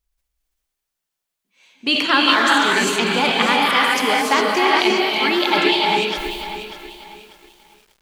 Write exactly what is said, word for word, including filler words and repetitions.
Become our student and get access to effective and free education.